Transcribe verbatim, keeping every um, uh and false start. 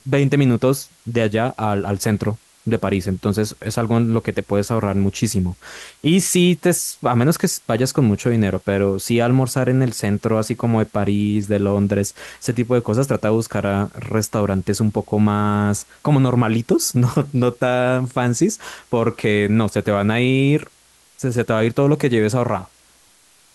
veinte minutos de allá al, al centro de París. Entonces es algo en lo que te puedes ahorrar muchísimo. Y sí, te, s- a menos que s- vayas con mucho dinero, pero sí almorzar en el centro, así como de París, de Londres, ese tipo de cosas, trata de buscar a restaurantes un poco más como normalitos, no, no tan fancies, porque no, se te van a ir, se, se te va a ir todo lo que lleves ahorrado.